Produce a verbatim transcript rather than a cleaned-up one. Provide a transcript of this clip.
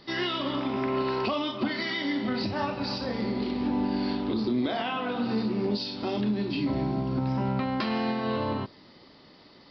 All the papers had to say was that Marilyn was finding you.